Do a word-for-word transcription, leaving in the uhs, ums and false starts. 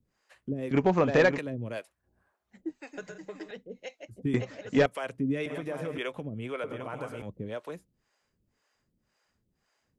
La de Grupo Frontera la de... que la de Morat. Sí. Y a partir de ahí pues ya se volvieron como amigos las dos bandas, como que vea pues.